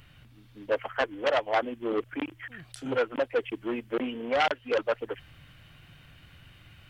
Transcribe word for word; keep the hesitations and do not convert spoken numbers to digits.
د فقط زر افغانۍ به ورکړي څومره ځمکه چې دوی دوی نیاز دي البته د